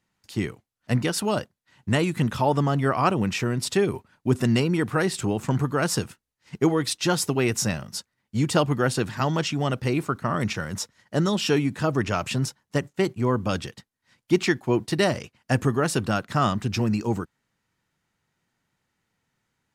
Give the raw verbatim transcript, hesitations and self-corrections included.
Q. And guess what? Now you can call them on your auto insurance too with the Name Your Price tool from Progressive. It works just the way it sounds. You tell Progressive how much you want to pay for car insurance, and they'll show you coverage options that fit your budget. Get your quote today at progressive dot com to join the over